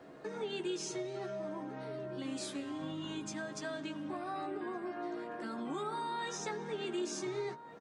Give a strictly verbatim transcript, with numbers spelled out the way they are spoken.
你的时候，泪水也悄悄地滑落。当我想你的时候。